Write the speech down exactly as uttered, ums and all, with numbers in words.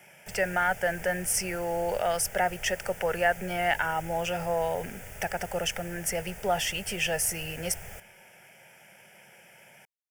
Má tendenciu spraviť všetko poriadne a môže ho takáto korešpondencia vyplašiť, že si nes...